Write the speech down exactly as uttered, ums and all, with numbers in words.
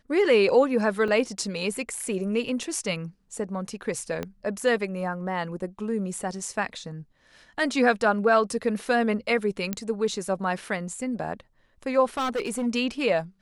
"Really, all you have related to me is exceedingly interesting," said Monte Cristo, observing the young man with a gloomy satisfaction. "And you have done well to confirm in everything to the wishes of my friend Sinbad, for your father is indeed here,